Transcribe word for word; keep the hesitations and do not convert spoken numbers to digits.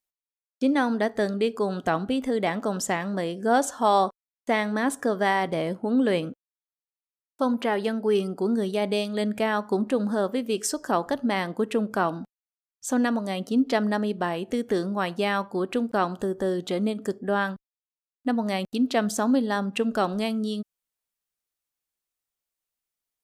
Chính ông đã từng đi cùng Tổng bí thư Đảng Cộng sản Mỹ Gus Hall sang Moscow để huấn luyện. Phong trào dân quyền của người da đen lên cao cũng trùng hợp với việc xuất khẩu cách mạng của Trung Cộng. Sau năm một nghìn chín trăm năm mươi bảy, tư tưởng ngoại giao của Trung Cộng từ từ trở nên cực đoan. Năm một nghìn chín trăm sáu mươi lăm, Trung Cộng ngang nhiên